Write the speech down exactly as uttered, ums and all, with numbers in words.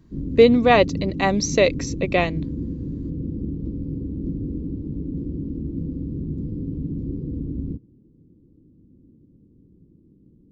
Been read in M six again.